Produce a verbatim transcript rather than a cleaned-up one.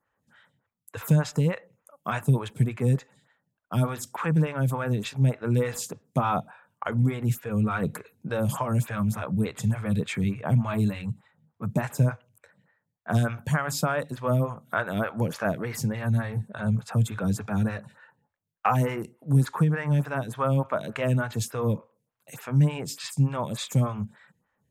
The First It, I thought was pretty good. I was quibbling over whether it should make the list, but I really feel like the horror films like Witch and Hereditary and Wailing were better. Um, Parasite as well. I, I watched that recently. I know um, I told you guys about it. I was quibbling over that as well, but again, I just thought, for me, it's just not as strong.